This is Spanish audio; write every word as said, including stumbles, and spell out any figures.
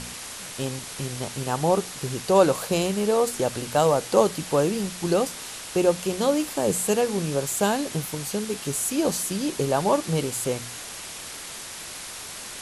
en, en, en amor desde todos los géneros y aplicado a todo tipo de vínculos, pero que no deja de ser algo universal en función de que sí o sí el amor merece